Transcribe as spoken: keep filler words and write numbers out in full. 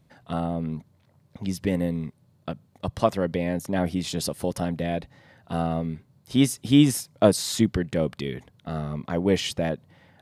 Um, he's been in a, a plethora of bands. Now he's just a full-time dad. Um, he's he's a super dope dude. Um, I wish that